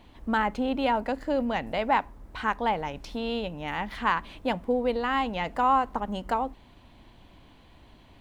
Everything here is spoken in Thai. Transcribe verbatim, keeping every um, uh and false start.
มาที่เดียวก็คือเหมือนได้แบบพักหลายๆที่อย่างเงี้ยค่ะอย่างพูลวิลล่าอย่างเงี้ยก็ตอนนี้ก็